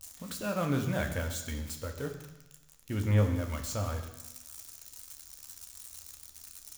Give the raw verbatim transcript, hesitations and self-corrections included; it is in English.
"What's that on his neck?" asked the inspector. He was kneeling at my side.